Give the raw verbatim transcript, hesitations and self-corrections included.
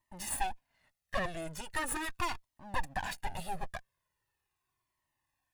جسے کلیجی کا ذائقہ برداشت نہیں ہوتا۔